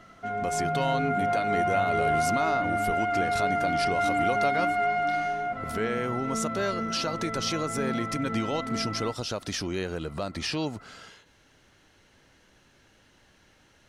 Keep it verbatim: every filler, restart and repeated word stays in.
בסרטון ניתן מידע על היוזמה ופירוט לאיכה ניתן לשלוח חבילות אגב, והוא מספר, שרתי את השיר הזה לעתים נדירות משום שלא חשבתי שהוא יהיה רלוונטי שוב.